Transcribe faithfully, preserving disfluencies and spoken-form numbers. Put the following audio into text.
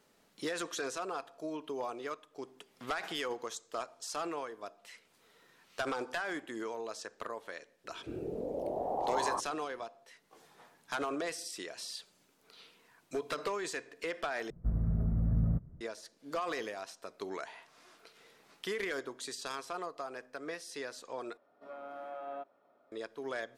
Jeesuksen sanat kuultuaan jotkut väkijoukosta sanoivat, tämän täytyy olla se profeetta. Toiset sanoivat, hän on Messias, mutta toiset epäilivät, Messias Galileasta tulee. Kirjoituksissahan sanotaan, että Messias on ja tulee